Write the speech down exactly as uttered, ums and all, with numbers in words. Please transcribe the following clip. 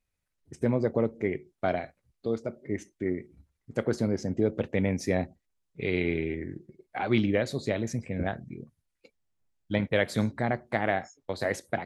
estemos de acuerdo que para toda esta, este, esta cuestión de sentido de pertenencia, eh, habilidades sociales en general, digo, la interacción cara a cara, o sea, es